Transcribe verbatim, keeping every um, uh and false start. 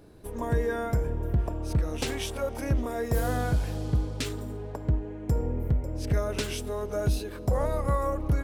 Моя, скажи, что ты моя. Скажи, что до сих пор ты